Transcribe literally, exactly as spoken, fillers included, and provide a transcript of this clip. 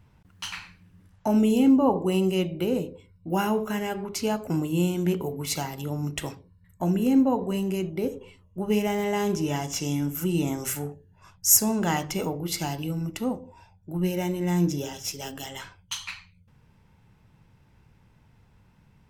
Omuyembe ogwengedde gwawukana gutya ku muyembe ogukyali omuto? Omuyembe ogwengedde gubeera na langi ya kyenvu yenvu so ng'ate ogukyali omuto gubeera ne langi ya kiragala.